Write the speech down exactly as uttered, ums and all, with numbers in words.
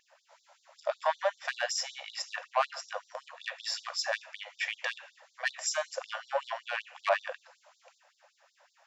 A common fallacy is that once the wound episodes have been treated, medicines are no longer required.